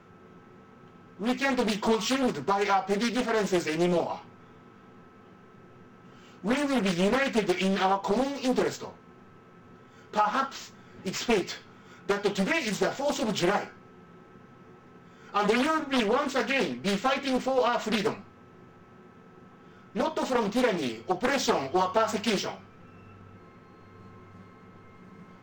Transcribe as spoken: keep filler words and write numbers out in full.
We can't be consumed by our petty differences anymore. We will be united in our common interest. Perhaps it's fate that today is the fourth of July. And we will be once again be fighting for our freedom. Not from tyranny, oppression, or persecution.